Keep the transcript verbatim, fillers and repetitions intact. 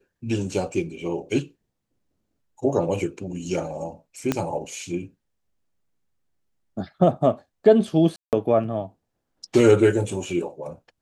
另一家店的时候，诶，口感完全不一样哦，非常好吃。跟厨师有关哦。对对对，跟厨师有关。